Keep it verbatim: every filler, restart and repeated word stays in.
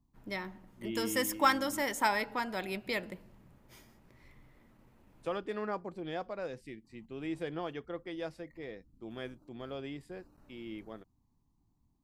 Ya. Entonces, ¿cuándo Y se sabe cuando alguien pierde? solo tiene una oportunidad para decir. Si tú dices, no, yo creo que ya sé que tú me, tú me lo dices y bueno,